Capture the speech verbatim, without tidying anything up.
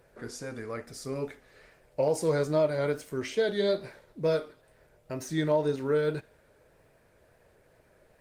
Like I said, they like to soak. Also has not had its first shed yet, but I'm seeing all this red